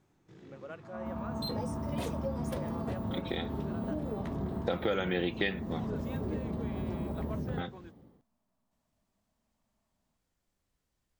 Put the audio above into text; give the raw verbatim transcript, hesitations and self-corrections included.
Mejorar cada día más. Ok. C'est un peu à l'américaine, quoi. Se siente, la parte de la condición.